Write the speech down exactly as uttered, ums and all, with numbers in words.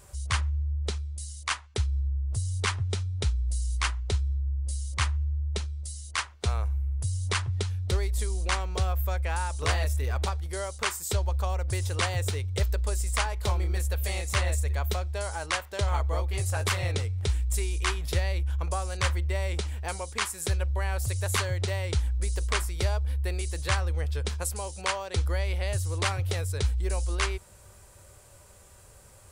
I blast it. I pop your girl pussy, so I call the bitch elastic. If the pussy's tight, call me Mister Fantastic. I fucked her, I left her, heartbroken, Titanic. T E J, I'm ballin' every day. Emerald pieces in the brown stick, that's third day. Beat the pussy up, then eat the Jolly Rancher. I smoke more than gray hairs with lung cancer. You don't believe?